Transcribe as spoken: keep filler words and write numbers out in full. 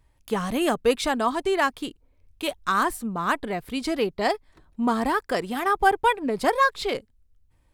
ક્યારેય અપેક્ષા નહોતી રાખી કે આ સ્માર્ટ રેફ્રિજરેટર મારા કરિયાણા પર પણ નજર રાખશે.